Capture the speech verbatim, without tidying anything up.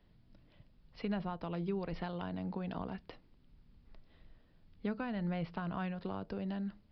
Sinä saat olla juuri sellainen kuin olet. Jokainen meistä on ainutlaatuinen,